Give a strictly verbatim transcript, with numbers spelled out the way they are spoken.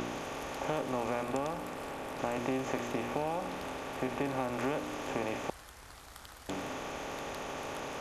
third November nineteen sixty-four, fifteen hundred twenty-four.